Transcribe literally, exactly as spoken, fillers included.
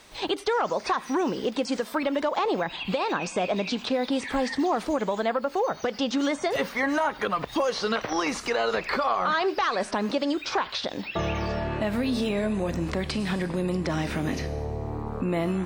It's durable, tough, roomy. It gives you the freedom to go anywhere. Then I said, and the Jeep Cherokee is priced more affordable than ever before. But did you listen? If you're not gonna push, then at least get out of the car. I'm ballast. I'm giving you traction. Every year, more than thirteen hundred women die from it. Men